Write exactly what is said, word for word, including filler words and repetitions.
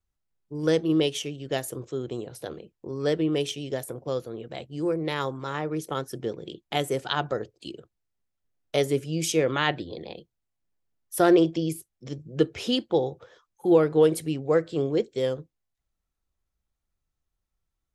let me make sure you got some food in your stomach. Let me make sure you got some clothes on your back. You are now my responsibility, as if I birthed you, as if you share my D N A. So I need these, the, the people who are going to be working with them